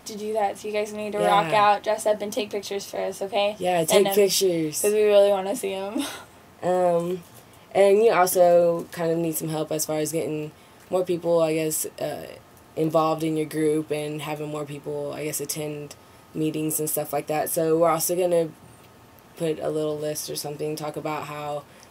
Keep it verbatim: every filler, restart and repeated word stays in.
to do that, so you guys need to yeah. rock out, dress up, and take pictures for us, okay? Yeah, take and, um, pictures. Because we really want to see them. Um, and you also kind of need some help as far as getting more people, I guess, uh, involved in your group and having more people, I guess, attend meetings and stuff like that. So we're also going to put a little list or something, talk about how